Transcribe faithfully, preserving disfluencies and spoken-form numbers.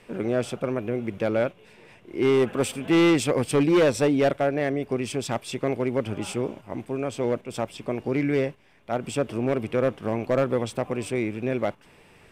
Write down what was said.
ৰঙিয়া উচ্চতৰ মাধ্যমিক বিদ্যালয়ত এই প্ৰস্তুতি চলি আছে। ইয়াৰ কাৰণে আমি কৰিছোঁ চাফ চিকুণ কৰিব ধৰিছোঁ। সম্পূৰ্ণ চৌহদটো চাফ চিকুণ কৰিলোৱে। তাৰপিছত ৰুমৰ ভিতৰত ৰং কৰাৰ ব্যৱস্থা কৰিছোঁ, ইউৰিনেল বাথ